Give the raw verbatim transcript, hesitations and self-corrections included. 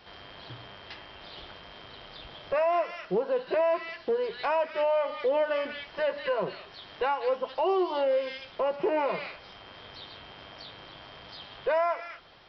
That was attacked to the outdoor warning system. That was only a test. That